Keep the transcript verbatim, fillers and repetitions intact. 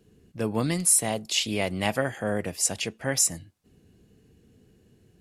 The woman said she had never heard of such a person.